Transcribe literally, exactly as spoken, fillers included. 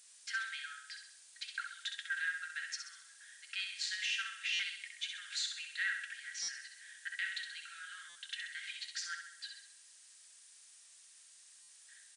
Tamiant, decaught and Palermo metal, again so sharp a shake that she half screamed out, Pierre said, and evidently grew alarmed at her nephew's excitement.